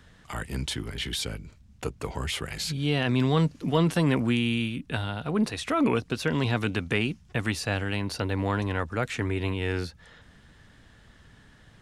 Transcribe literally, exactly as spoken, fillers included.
are into, as you said, the, the horse race. Yeah, I mean, one one thing that we, uh, I wouldn't say struggle with, but certainly have a debate every Saturday and Sunday morning in our production meeting is